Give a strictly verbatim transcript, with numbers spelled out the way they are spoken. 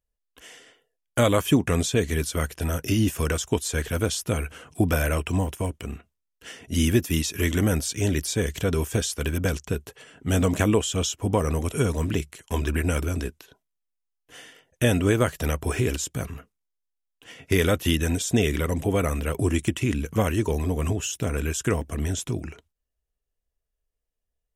Alla fjorton säkerhetsvakterna är iförda skottsäkra västar och bär automatvapen. Givetvis reglementsenligt säkrade och fästade vid bältet, men de kan lossas på bara något ögonblick om det blir nödvändigt. Ändå är vakterna på helspänn. Hela tiden sneglar de på varandra och rycker till varje gång någon hostar eller skrapar med en stol.